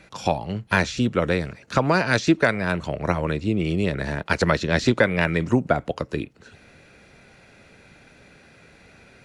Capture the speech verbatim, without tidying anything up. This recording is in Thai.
ของอาชีพเราได้ยังไงคำว่าอาชีพการงานของเราในที่นี้เนี่ยนะฮะอาจจะหมายถึงอาชีพการงานในรูปแบบปกติ